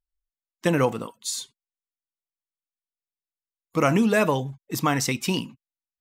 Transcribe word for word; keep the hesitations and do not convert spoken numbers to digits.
then it overloads. But our new level is minus eighteen.